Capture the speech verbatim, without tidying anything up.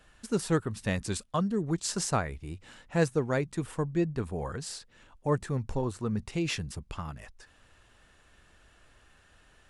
the circumstances under which society has the right to forbid divorce or to impose limitations upon it.